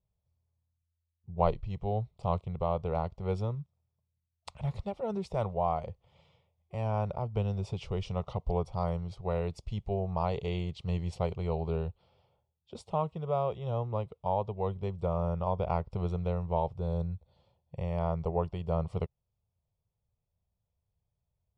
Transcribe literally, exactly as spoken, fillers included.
white people talking about their activism. And I could never understand why. And I've been in this situation a couple of times where it's people my age, maybe slightly older, just talking about, you know, like all the work they've done, all the activism they're involved in, and the work they've done for the